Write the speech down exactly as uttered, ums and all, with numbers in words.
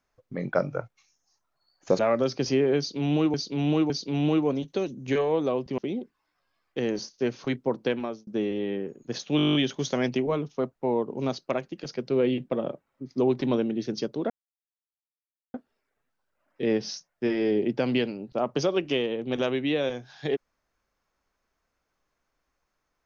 Me encanta. Estás... La verdad es que sí, es muy, es muy, es muy bonito. Yo la última fui, este, fui por temas de, de estudios justamente igual, fue por unas prácticas que tuve ahí para lo último de mi licenciatura. Este, y también, a pesar de que me la vivía